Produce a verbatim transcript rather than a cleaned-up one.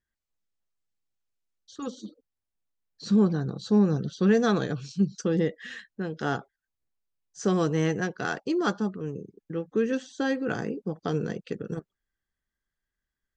そうそう。そうなの、そうなの、それなのよ、本当に。なんか、そうね、なんか、今多分ろくじゅっさいぐらいわかんないけど、なんか